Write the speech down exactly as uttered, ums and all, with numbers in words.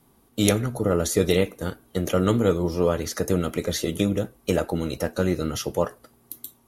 Hi ha una correlació directa entre el nombre d'usuaris que té una aplicació lliure i la comunitat que li dóna suport.